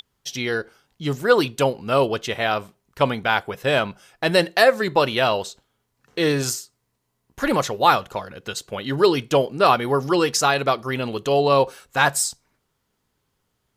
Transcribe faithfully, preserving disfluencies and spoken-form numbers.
year, you really don't know what you have coming back with him. And then everybody else is pretty much a wild card at this point. You really don't know. I mean, we're really excited about Green and Lodolo. That's